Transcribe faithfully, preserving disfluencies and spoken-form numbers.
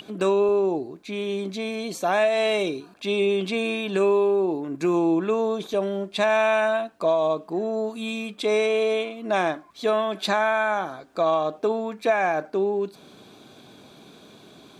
đồ chi chi sai chi chi lu ru lu xiong cha có cú y chế nè xiong cha có tu cha tu